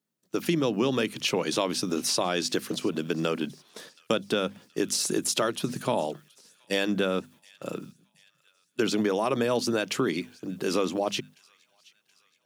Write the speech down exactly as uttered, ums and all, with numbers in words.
the female will make a choice. Obviously, the size difference wouldn't have been noted, but uh, it's it starts with the call, and uh, uh, there's going to be a lot of males in that tree. And as I was watching